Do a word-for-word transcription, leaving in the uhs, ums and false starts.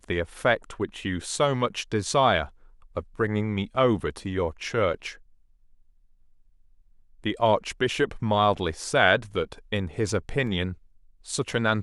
the effect which you so much desire of bringing me over to your church." The Archbishop mildly said that, in his opinion, such an